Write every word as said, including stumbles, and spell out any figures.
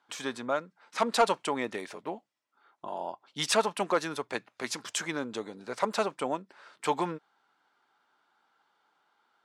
주제지만 삼 차 접종에 대해서도 어, 이 차 접종까지는 저 백, 백신 부추기는 적이었는데 삼 차 접종은 조금